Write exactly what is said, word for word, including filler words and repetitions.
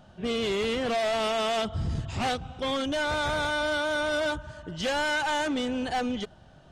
حقنا جاء من أمجاد